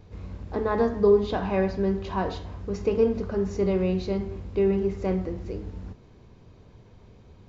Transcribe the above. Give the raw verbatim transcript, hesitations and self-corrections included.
another loan shark harassment charge was taken into consideration during his sentencing